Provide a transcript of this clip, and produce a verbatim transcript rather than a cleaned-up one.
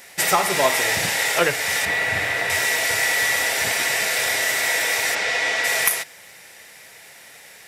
Talk about it. Okay.